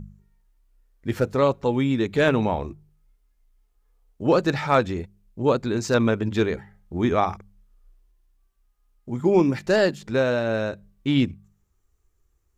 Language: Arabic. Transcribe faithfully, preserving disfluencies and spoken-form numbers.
لفترات طويلة كانوا معهم، وقت الحاجة وقت الإنسان ما بنجرح ويقع ويكون محتاج لإيد